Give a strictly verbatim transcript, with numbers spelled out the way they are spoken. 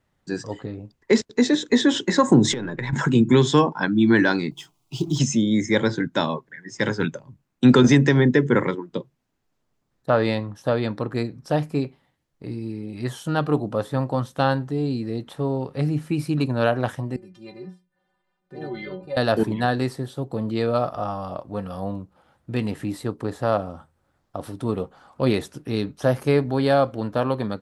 Ok. Es- eso, es- eso, es- eso funciona, creo, porque incluso a mí me lo han hecho. Y sí, sí ha resultado, creo, sí ha resultado. Inconscientemente, pero resultó. Está bien, está bien, porque sabes que eh, es una preocupación constante y de hecho es difícil ignorar a la gente que quieres, pero creo Obvio, que a la obvio. final es eso conlleva a, bueno, a un beneficio pues a, a futuro. Oye, est- eh, ¿sabes qué? Voy a apuntar lo que me